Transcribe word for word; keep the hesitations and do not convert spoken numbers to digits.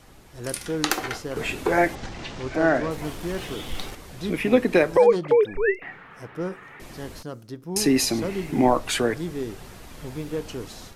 Electrical receptor. Push it back. Alright. So if you look at that, see some marks right.